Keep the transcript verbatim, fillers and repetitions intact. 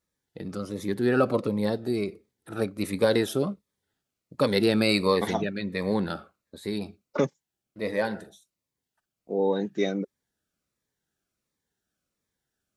Entonces, si yo tuviera la oportunidad de rectificar eso, cambiaría de médico Ajá. definitivamente en una, así, desde antes. Oh, entiendo.